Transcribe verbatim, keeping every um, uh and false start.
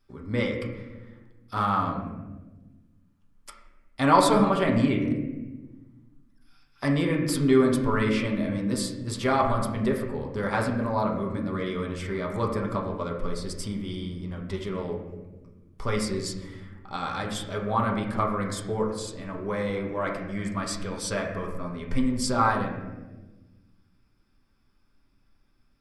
would make. Um, and also how much I needed it. I needed some new inspiration. I mean, this, this job hunt's been difficult. There hasn't been a lot of movement in the radio industry. I've looked at a couple of other places, T V, you know, digital places. Uh, I just I want to be covering sports in a way where I can use my skill set both on the opinion side and